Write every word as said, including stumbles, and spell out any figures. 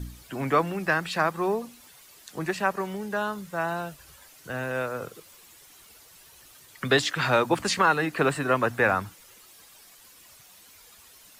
اونجا موندم شب رو اونجا شب رو موندم و بهش گفتش من الان یه کلاسی دارم باید برم.